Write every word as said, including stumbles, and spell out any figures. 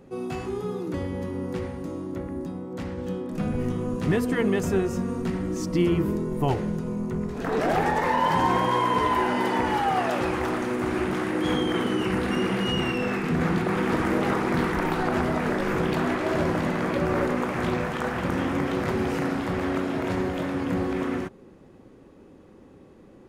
Mister and Missus Steve Vogt.